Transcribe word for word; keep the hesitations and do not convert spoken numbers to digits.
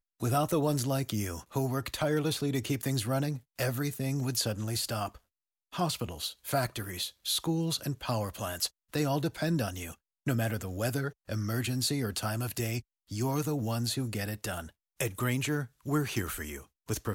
Without the ones like you, who work tirelessly to keep things running, everything would suddenly stop. Hospitals, factories, schools, and power plants, they all depend on you. No matter the weather, emergency, or time of day, you're the ones who get it done. At Grainger, we're here for you with